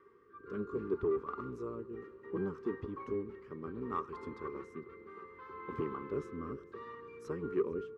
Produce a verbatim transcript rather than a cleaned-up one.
Dann kommt eine doofe Ansage und nach dem Piepton kann man eine Nachricht hinterlassen. Und wie man das macht, zeigen wir euch